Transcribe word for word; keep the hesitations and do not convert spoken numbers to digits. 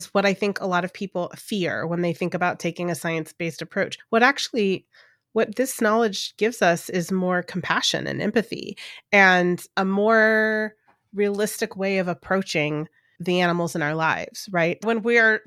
what I think a lot of people fear when they think about taking a science-based approach. What actually, what this knowledge gives us is more compassion and empathy and a more realistic way of approaching the animals in our lives, right? When we're